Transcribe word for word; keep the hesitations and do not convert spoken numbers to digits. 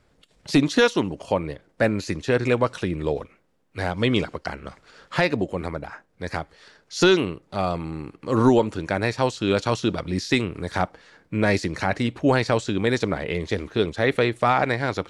สินเชื่อส่วนบุคคลเนี่ยเป็นสินเชื่อที่เรียกว่า clean loan นะฮะไม่มีหลักประกันเนาะให้กับบุคคลธรรมดานะครับซึ่งรวมถึงการให้เช่าซื้อและเช่าซื้อแบบ leasing นะครับในสินค้าที่ผู้ให้เช่าซื้อไม่ได้จำหน่ายเองเช่นเครื่องใช้ไฟฟ้าในห้างสรรพ